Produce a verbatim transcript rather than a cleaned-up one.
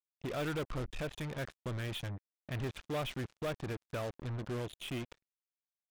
He uttered a protesting exclamation, and his flush reflected itself in the girl's cheek.